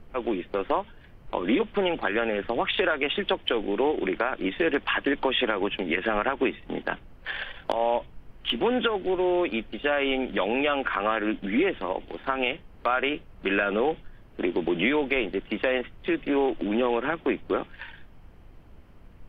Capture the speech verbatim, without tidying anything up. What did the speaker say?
하고 있어서 어, 리오프닝 관련해서 확실하게 실적적으로 우리가 이 수혜를 받을 것이라고 좀 예상을 하고 있습니다. 어, 기본적으로 이 디자인 역량 강화를 위해서 뭐 상해, 파리, 밀라노 그리고 뭐 뉴욕에 이제 디자인 스튜디오 운영을 하고 있고요.